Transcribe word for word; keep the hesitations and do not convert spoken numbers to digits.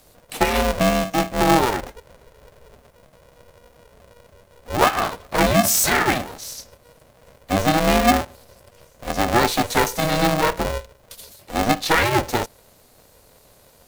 Candy ignored. Wow, are you serious? Is it a meteor? Is it Russia testing a new weapon? Is it China testing?